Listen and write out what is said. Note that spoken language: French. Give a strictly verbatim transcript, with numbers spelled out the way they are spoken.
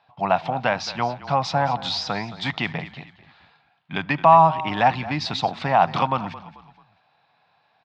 pour la Fondation Cancer du sein du Québec. Le départ et l'arrivée se sont faits à Drummondville.